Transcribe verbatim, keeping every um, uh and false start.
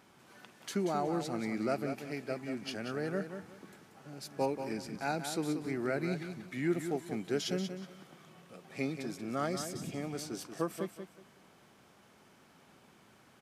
Two hours on an eleven K W generator. This boat is absolutely ready, beautiful condition. The paint is nice, the canvas is perfect.